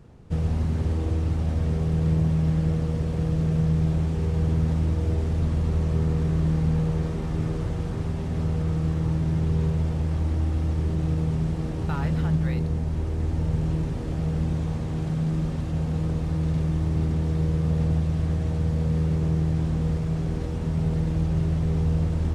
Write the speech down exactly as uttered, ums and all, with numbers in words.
five hundred.